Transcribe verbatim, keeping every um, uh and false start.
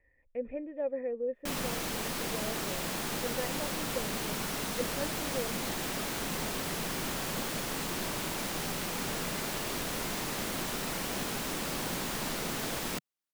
impended over her loosened black mass of yellow hair, then brushed off his bandages, and plunged her hand